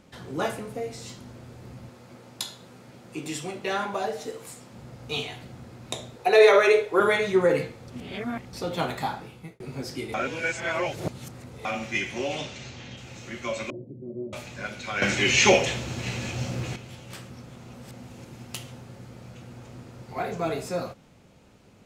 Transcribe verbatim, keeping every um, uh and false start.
Laughing face. It just went down by itself. Yeah. I know y'all ready. We're ready. You're ready. Yeah. Still trying to copy. Let's get it. Um, people, we've got a lot to do and time is short. Why is by itself?